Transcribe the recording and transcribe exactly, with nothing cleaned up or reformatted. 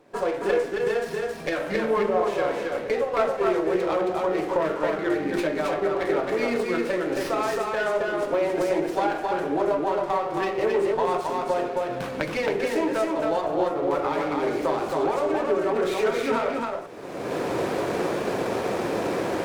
Like this, this, this, and a few more I'll show you. In the last video, which I'm on a card right here, you can check out. We're picking up leaves, we're taking the sides down, laying the same flat flat, one on one top of it. It was awesome, but again, it seems a lot more than what I even thought. So what I'm going to do is I'm going to show you how to